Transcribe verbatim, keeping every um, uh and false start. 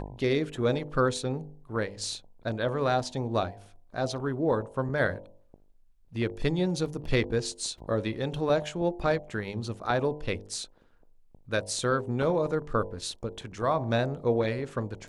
gave to any person grace and everlasting life as a reward for merit. The opinions of the papists are the intellectual pipe dreams of idle pates that serve no other purpose but to draw men away from the